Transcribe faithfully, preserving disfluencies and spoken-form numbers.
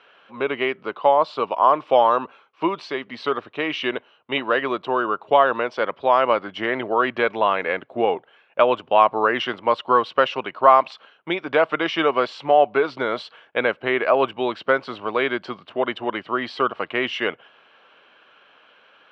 mitigate the costs of on-farm food safety certification, meet regulatory requirements, and apply by the January deadline, end quote. Eligible operations must grow specialty crops, meet the definition of a small business, and have paid eligible expenses related to the twenty twenty-three certification.